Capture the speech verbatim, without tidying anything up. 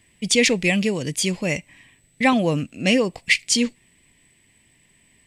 去接受别人给我的机会，让我没有机